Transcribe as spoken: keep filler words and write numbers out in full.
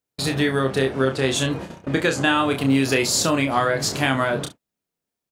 sixty degree rota rotation, because now we can use a Sony R X camera